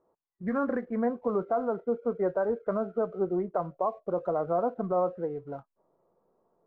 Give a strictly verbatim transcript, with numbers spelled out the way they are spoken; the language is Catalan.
I un enriquiment colossal dels seus propietaris que no es va produir tampoc però que aleshores semblava creïble.